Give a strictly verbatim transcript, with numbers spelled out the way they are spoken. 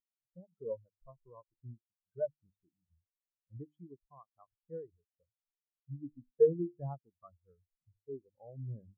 The fat girl had proper opportunity to dress Mister Eden, and if she were taught how to carry herself, you would be fairly dazzled by her, and so would all men